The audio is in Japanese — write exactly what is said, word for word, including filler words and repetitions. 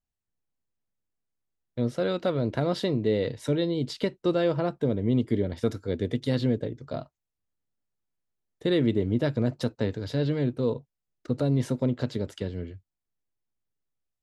でもそれを多分楽しんで、それにチケット代を払ってまで見に来るような人とかが出てき始めたりとか、テレビで見たくなっちゃったりとかし始めると、途端にそこに価値がつき始める。